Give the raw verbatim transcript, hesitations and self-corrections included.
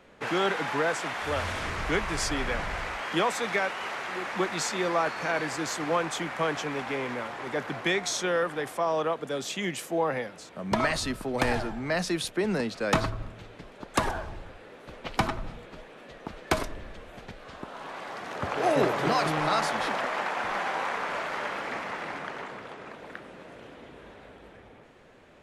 Good aggressive play. Good to see that. You also got what you see a lot, Pat, is this one two punch in the game now. They got the big serve. They followed up with those huge forehands. A massive forehands with massive spin these days. Oh, nice passing shot.